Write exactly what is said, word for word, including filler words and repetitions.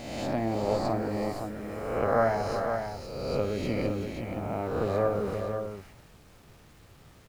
and what's underneath the grass so that you can uh, preserve